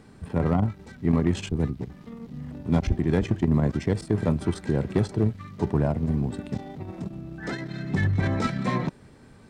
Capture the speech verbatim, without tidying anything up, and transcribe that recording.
Ферра и Морис Шевалье. В нашей передаче принимают участие французские оркестры популярной музыки.